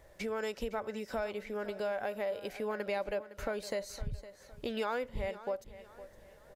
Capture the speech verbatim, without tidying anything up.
If you want to keep up with your code, if you want to go, okay, if you want to be able to process in your own head what